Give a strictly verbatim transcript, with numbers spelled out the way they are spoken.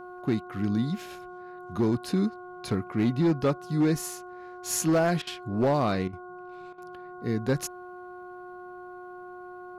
quick relief, go to turkradio.us slash y. Uh, that's